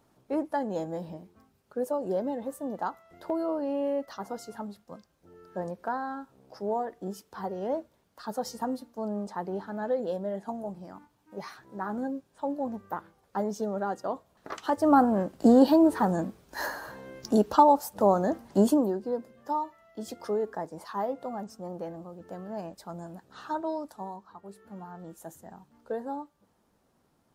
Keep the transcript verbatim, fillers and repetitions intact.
일단 예매해. 그래서 예매를 했습니다. 토요일 다섯 시 삼십 분. 그러니까 구월 이십팔일 다섯 시 삼십 분 자리 하나를 예매를 성공해요. 야, 나는 성공했다. 안심을 하죠. 하지만 이 행사는 이 팝업 스토어는 이십육일부터 이십구일까지 사 일 동안 진행되는 거기 때문에 저는 하루 더 가고 싶은 마음이 있었어요. 그래서